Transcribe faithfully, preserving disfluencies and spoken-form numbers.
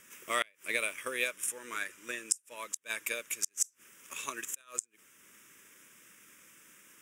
Alright, I gotta hurry up before my lens fogs back up because it's one hundred thousand